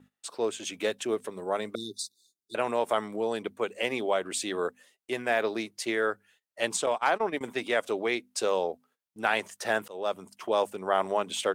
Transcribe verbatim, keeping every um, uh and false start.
as close as you get to it from the running backs. I don't know if I'm willing to put any wide receiver in that elite tier. And so I don't even think you have to wait till ninth, tenth, eleventh, twelfth in round one to start